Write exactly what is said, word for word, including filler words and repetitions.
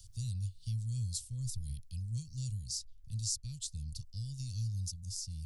Then he rose forthright and wrote letters, and dispatched them to all the islands of the sea.